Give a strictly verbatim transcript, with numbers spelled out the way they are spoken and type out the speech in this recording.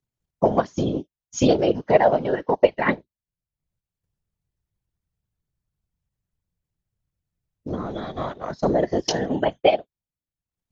¿Cómo así? Sí, él me dijo que era dueño de Copetran. No, no, no, no, eso merece ser un bestero.